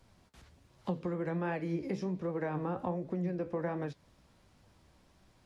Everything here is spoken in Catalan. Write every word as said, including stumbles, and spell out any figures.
El programari és un programa o un conjunt de programes